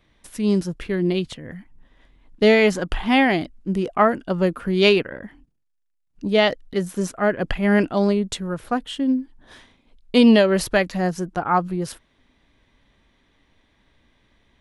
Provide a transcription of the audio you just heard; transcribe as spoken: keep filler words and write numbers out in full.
scenes of pure nature. There is apparent the art of a creator. Yet, is this art apparent only to reflection? In no respect has it the obvious